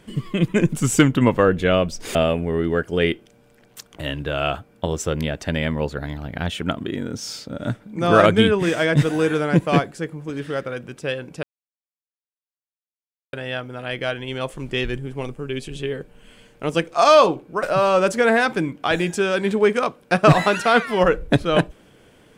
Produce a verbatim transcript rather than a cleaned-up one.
It's a symptom of our jobs, um, where we work late, and uh, all of a sudden, yeah, ten a.m. rolls around. You're like, I should not be this uh, No, groggy. Admittedly, I got to bed later than I thought because I completely forgot that I did ten a.m. and then I got an email from David, who's one of the producers here, and I was like, oh, uh, that's gonna happen. I need to, I need to wake up on time for it. So.